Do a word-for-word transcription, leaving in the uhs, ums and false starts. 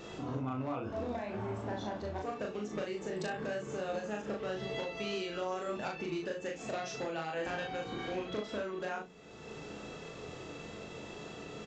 Manual. Nu mai există așa ceva. Foarte mulți părinți încearcă să găsească pentru copiii lor activități extrașcolare care presupun tot felul de